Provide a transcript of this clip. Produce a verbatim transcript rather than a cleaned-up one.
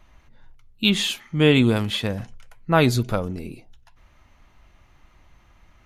"Iż myliłem się najzupełniej."